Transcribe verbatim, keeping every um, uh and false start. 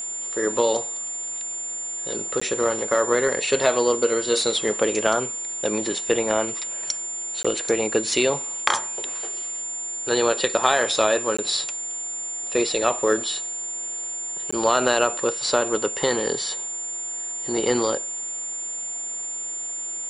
for your bowl and push it around the carburetor. It should have a little bit of resistance when you're putting it on. That means it's fitting on, so it's creating a good seal. Then you want to take the higher side when it's facing upwards and line that up with the side where the pin is in the inlet.